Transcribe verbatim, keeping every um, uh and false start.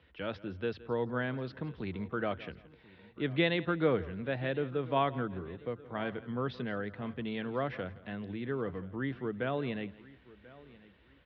just as this program was completing production. Yevgeny Prigozhin, the head of the Wagner Group, a private mercenary company in Russia and leader of a brief rebellion